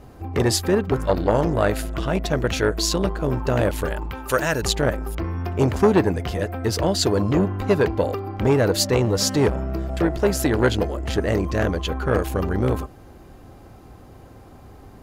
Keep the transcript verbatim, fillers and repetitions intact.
It is fitted with a long-life, high-temperature silicone diaphragm for added strength. Included in the kit is also a new pivot bolt made out of stainless steel to replace the original one should any damage occur from removal.